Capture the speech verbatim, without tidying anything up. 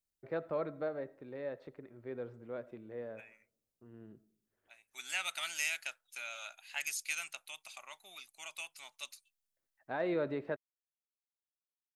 كده اتطورت بقى، بقت اللي هي تشيكن انفيدرز دلوقتي اللي هي. ايوه. مم. ايوه، واللعبه كمان اللي هي كانت آه، حاجز كده انت بتقعد تحركه والكرة تقعد تنططه. ايوه دي كانت